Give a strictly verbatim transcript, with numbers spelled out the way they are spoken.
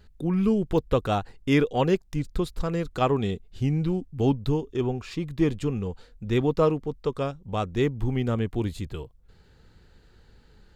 কুল্লু উপত্যকা এর অনেক তীর্থস্থানের কারণে হিন্দু, বৌদ্ধ এবং শিখদের জন্য ‘দেবতার উপত্যকা’ বা ‘দেবভূমি’ নামে পরিচিত।